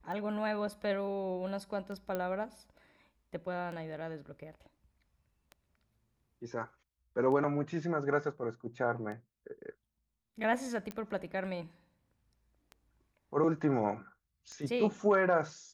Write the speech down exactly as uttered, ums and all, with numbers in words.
algo nuevo, espero unas cuantas palabras te puedan ayudar a desbloquearte. Quizá. Pero bueno, muchísimas gracias por escucharme. Gracias a ti por platicarme. Por último, si sí. tú fueras